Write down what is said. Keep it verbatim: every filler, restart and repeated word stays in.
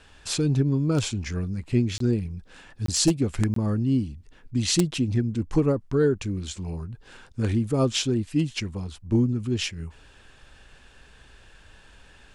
Send him a messenger in the king's name, and seek of him our need, beseeching him to put up prayer to his lord, that he vouchsafe each of us boon of issue.